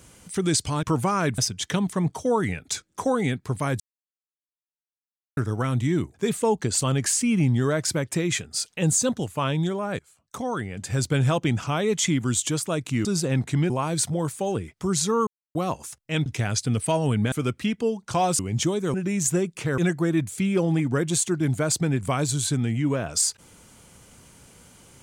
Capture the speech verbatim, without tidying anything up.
For this pod provide message come from Corient. Corient provides around you. They focus on exceeding your expectations and simplifying your life. Corient has been helping high achievers just like you and commit lives more fully, preserve wealth, and cast in the following for the people cause to enjoy their entities they care. Integrated fee-only registered investment advisors in the U S